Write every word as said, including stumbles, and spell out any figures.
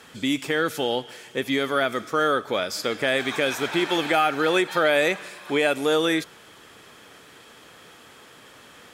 Be careful if you ever have a prayer request, okay? Because the people of God really pray. We had Lily.